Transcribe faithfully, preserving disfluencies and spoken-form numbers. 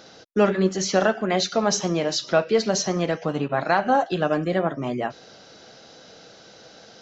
L'organització reconeix com a senyeres pròpies la senyera quadribarrada i la bandera vermella.